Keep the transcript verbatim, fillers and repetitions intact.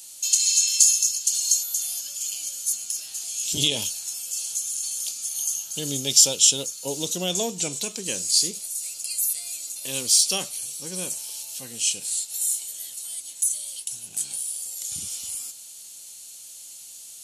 Yeah. Made me mix that shit up. Oh, look at my load jumped up again. See? And I was stuck. Look at that fucking shit.